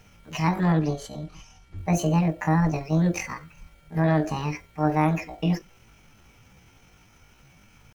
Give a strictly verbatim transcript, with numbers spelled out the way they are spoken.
gravement blessé, possédait le corps de Rintrah, volontaire pour vaincre Ur.